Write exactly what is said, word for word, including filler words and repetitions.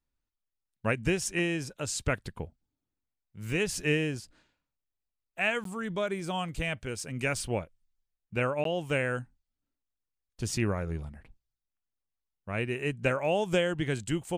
right? This is a spectacle. This is everybody's on campus, and guess what? They're all there to see Riley Leonard, right? It, it, they're all there because Duke football